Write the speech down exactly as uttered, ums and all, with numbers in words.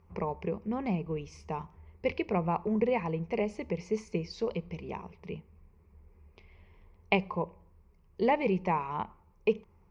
proprio non è egoista, perché prova un reale interesse per se stesso e per gli altri. Ecco, la verità è